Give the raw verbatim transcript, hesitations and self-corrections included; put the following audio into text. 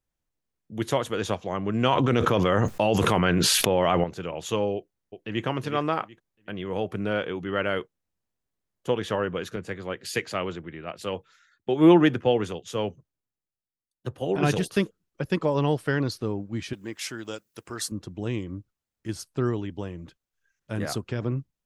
we talked about this offline. We're not going to cover all the comments for I Want It All. So if you commented on that and you were hoping that it will be read out, totally sorry, but it's going to take us like six hours if we do that. So, but we will read the poll results. So the poll and results. I just think, I think all in all fairness, though, we should make sure that the person to blame is thoroughly blamed. And yeah. so, Kevin,